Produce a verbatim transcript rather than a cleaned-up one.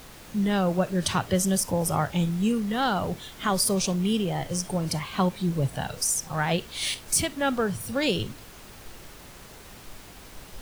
know what your top business goals are, and you know how social media is going to help you with those. All right. Tip number three.